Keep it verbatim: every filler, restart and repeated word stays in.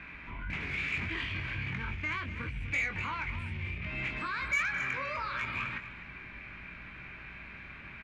Not bad for spare parts.